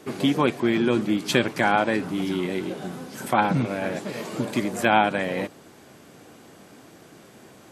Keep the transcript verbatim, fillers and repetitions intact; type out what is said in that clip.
L'obiettivo è quello di cercare di far utilizzare